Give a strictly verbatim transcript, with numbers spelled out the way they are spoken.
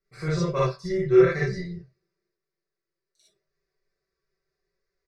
faisant partie de l'Acadie.